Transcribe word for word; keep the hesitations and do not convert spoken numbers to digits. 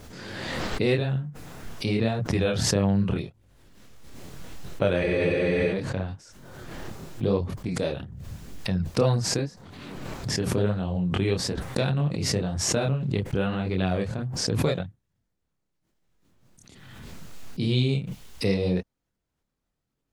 era ir a tirarse a un río para que las abejas los picaran. Entonces se fueron a un río cercano y se lanzaron y esperaron a que las abejas se fueran. Y eh,